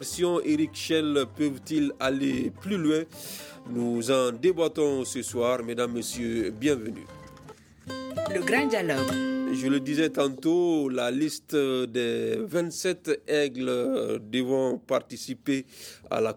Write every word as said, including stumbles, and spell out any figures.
Éric Schell peuvent-ils aller plus loin? Nous en débattons ce soir. Mesdames, Messieurs, bienvenue. Le grand dialogue. Je le disais tantôt, la liste des vingt-sept aigles devant participer à la